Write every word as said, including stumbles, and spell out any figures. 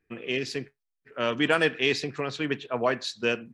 async, uh, we run it asynchronously, which avoids the